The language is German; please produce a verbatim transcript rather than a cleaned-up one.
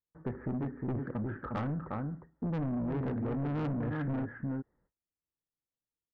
befindet sich am Strand in der Nähe der London National